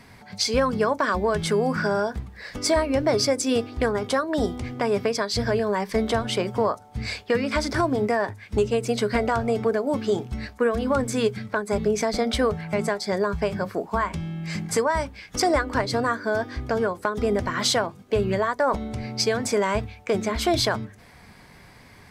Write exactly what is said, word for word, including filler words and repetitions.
使用有把握储物盒，虽然原本设计用来装米，但也非常适合用来分装水果。由于它是透明的，你可以清楚看到内部的物品，不容易忘记放在冰箱深处而造成浪费和腐坏。此外，这两款收纳盒都有方便的把手，便于拉动，使用起来更加顺手。